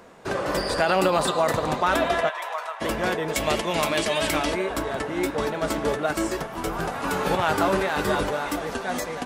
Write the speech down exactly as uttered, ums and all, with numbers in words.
Sekarang udah masuk quarter empat, tadi quarter tiga Denny Sumargo nggak main sama sekali, jadi poinnya masih dua belas. Gue nggak tahu nih, agak-agak riskan sih.